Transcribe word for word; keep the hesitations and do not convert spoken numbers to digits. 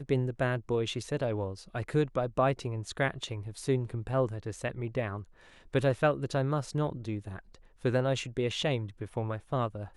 been the bad boy she said I was. I could, by biting and scratching, have soon compelled her to set me down, but I felt that I must not do that, for then I should be ashamed before my father,